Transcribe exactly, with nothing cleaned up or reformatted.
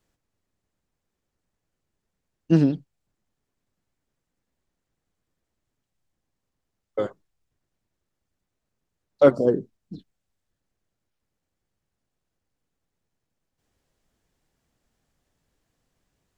Uhum. Ok.